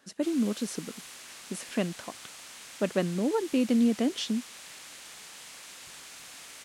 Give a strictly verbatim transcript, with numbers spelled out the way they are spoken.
was very noticeable, his friend thought. But when no one paid any attention,